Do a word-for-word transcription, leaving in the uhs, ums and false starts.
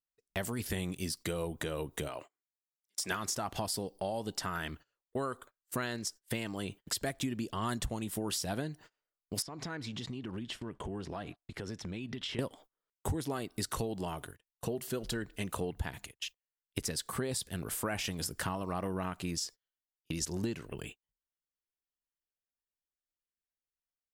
everything is go, go, go. It's nonstop hustle all the time. Work, friends, family, expect you to be on twenty-four seven. Well, sometimes you just need to reach for a Coors Light because it's made to chill. Coors Light is cold lagered, cold filtered, and cold packaged. It's as crisp and refreshing as the Colorado Rockies. It is literally